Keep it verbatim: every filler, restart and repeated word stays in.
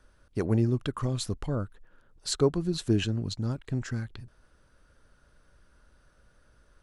Yet when he looked across the park, the scope of his vision was not contracted.